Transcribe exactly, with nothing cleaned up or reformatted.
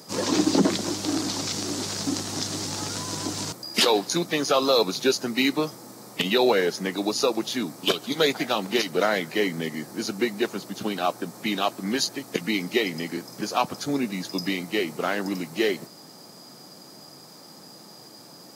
Yo, two things I love is Justin Bieber and yo ass, nigga. What's up with you? Look, you may think I'm gay, but I ain't gay, nigga. There's a big difference between opti being optimistic and being gay, nigga. There's opportunities for being gay, but I ain't really gay.